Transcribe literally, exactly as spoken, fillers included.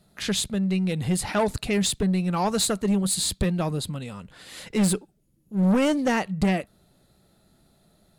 spending and his healthcare spending and all the stuff that he wants to spend all this money on, is when that debt